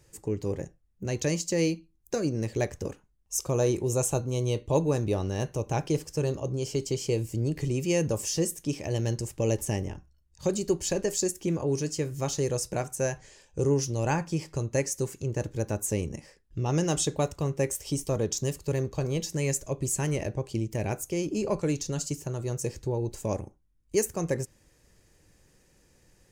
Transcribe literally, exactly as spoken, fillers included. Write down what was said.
kultury. Najczęściej do innych lektur. Z kolei uzasadnienie pogłębione to takie, w którym odniesiecie się wnikliwie do wszystkich elementów polecenia. Chodzi tu przede wszystkim o użycie w waszej rozprawce różnorakich kontekstów interpretacyjnych. Mamy na przykład kontekst historyczny, w którym konieczne jest opisanie epoki literackiej i okoliczności stanowiących tło utworu. Jest kontekst